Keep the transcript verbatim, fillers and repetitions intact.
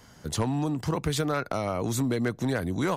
전문 프로페셔널 아, 웃음 매매꾼이 아니고요.